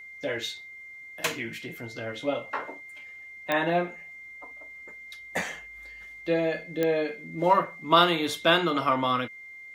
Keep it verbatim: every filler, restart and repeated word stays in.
there's a huge difference there as well. And um, the the more money you spend on the harmonic,